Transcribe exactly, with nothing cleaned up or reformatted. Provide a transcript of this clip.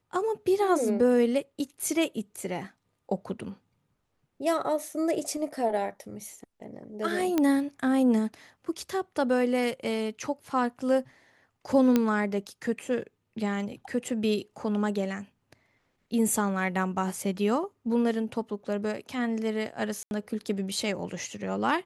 Ama biraz Hmm. böyle itire itire okudum. Ya aslında içini karartmış senin, değil mi? Aynen, aynen. Bu kitap da böyle e, çok farklı konumlardaki kötü, yani kötü bir konuma gelen insanlardan bahsediyor. Bunların toplulukları böyle kendileri arasında kült gibi bir şey oluşturuyorlar.